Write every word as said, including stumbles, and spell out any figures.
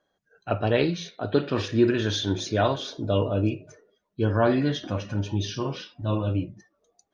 Apareix a tots els llibres essencials del hadit i rotlles dels transmissors del hadit.